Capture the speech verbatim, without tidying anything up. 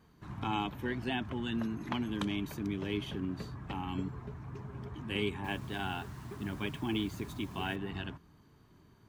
Uh, for example, in one of their main simulations, um, they had, uh, you know, by twenty sixty-five, they had a